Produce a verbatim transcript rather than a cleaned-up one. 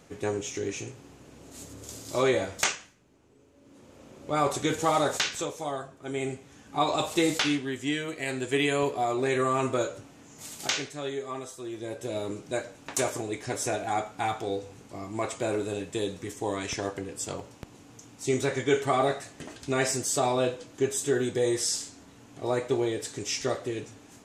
demonstration. Oh yeah. Wow, it's a good product so far. I mean, I'll update the review and the video uh, later on, but I can tell you honestly that um, that definitely cuts that ap apple uh, much better than it did before I sharpened it. So, seems like a good product. Nice and solid, good sturdy base. I like the way it's constructed.